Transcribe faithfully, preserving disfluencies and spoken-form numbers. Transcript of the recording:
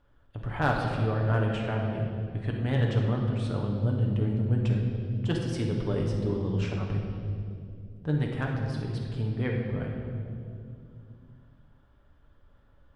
And perhaps if you are not extravagant, we could manage a month or so in London during the winter, just to see the place and do a little shopping. Then the captain's face became very bright.